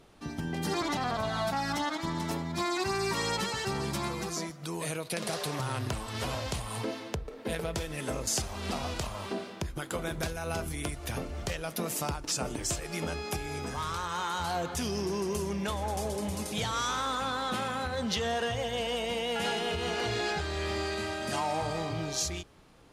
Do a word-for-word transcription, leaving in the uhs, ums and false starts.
Così due ero tentato ma no, oh, oh. E va bene lo so, oh, oh. Ma com'è bella la vita e la tua faccia alle sei di mattina. Ma tu non piangere, non si